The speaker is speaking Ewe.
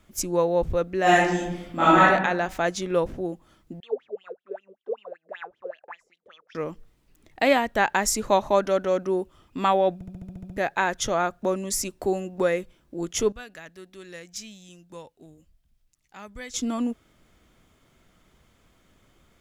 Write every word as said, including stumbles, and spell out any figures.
tiwɔwɔ ƒe blaenyi mama ɖe alafa dzi lɔƒo do ƒome kple nutomegã ƒe asitɔtrɔ. Eya ta asixɔxɔ ɖɔɖɔ ɖo mawɔ ke atsɔ akpɔ nu si kom gbɔe wòtso be gadodo le edzi yim gbɔ o. Albrecht nyɔnu